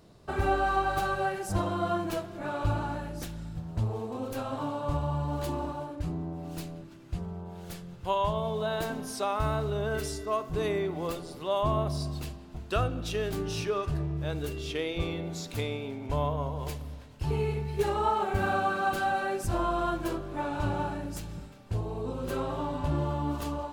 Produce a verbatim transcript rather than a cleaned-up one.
Rise on the prize, hold on. Paul and Silas thought they was lost. Dungeon shook and the chains came off. Keep your eyes on the prize.